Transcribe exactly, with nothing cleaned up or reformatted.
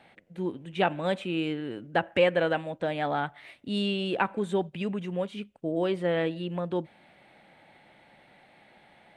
do, do diamante, da pedra da montanha lá, e acusou Bilbo de um monte de coisa e mandou